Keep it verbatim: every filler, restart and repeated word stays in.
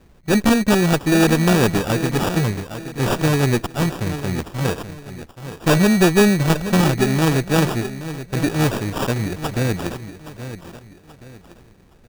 Then Pinto had lured a murder out of the snow, out of the snow and its icing from its lips. For him the wind had cried in more rejoices, and it also sang its dirges.